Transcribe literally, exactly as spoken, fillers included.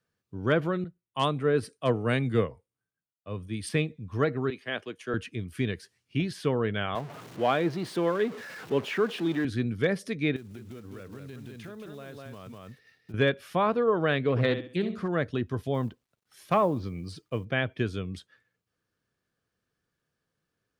Reverend Andres Arango of the Saint Gregory Catholic Church in Phoenix. He's sorry now. Why is he sorry? Well, church leaders investigated the good Reverend and determined last month that Father Arango had incorrectly performed thousands of baptisms